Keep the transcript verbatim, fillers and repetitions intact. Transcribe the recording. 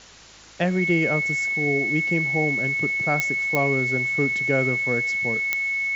Every day after school we came home and put plastic flowers and fruit together for export.